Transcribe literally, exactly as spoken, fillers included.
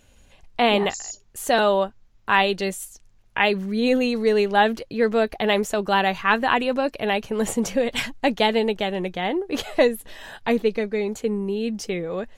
And yes. so I just, I really, really loved your book. And I'm so glad I have the audiobook and I can listen to it again and again and again, because I think I'm going to need to